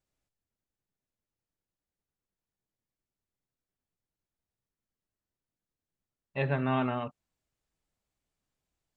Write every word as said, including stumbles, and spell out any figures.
Eso no, no.